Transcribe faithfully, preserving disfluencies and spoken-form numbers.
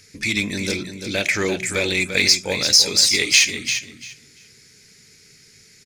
competing in the Latrobe Valley Baseball Association.